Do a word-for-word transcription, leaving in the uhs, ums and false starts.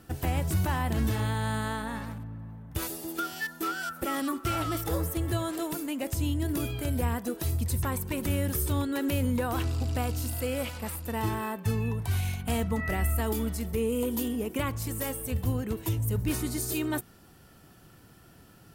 Pet Paraná. Pra não ter mais cão sem dono, nem gatinho no telhado que te faz perder o sono, é melhor o pet ser castrado. É bom pra saúde dele, é grátis, é seguro. Seu bicho de estimação